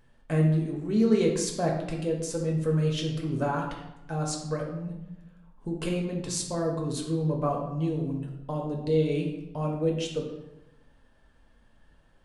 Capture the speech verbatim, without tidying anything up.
and really expect to get some information through that? Asked Breton, who came into Spargo's room about noon on the day on which the